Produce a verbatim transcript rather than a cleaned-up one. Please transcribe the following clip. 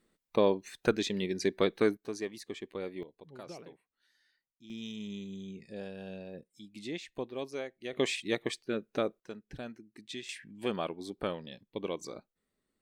To wtedy się mniej więcej, to, to zjawisko się pojawiło, podcastów. I, e, I gdzieś po drodze jakoś, jakoś te, ta, ten trend gdzieś wymarł zupełnie po drodze.